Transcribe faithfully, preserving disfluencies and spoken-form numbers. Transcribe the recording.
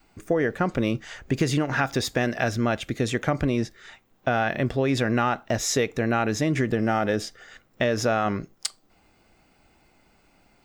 for your company, because you don't have to spend as much, because your company's uh, employees are not as sick, they're not as injured, they're not as as um,